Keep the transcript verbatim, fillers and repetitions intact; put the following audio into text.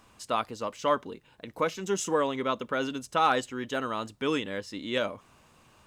Stock is up sharply, and questions are swirling about the president's ties to Regeneron's billionaire C E O.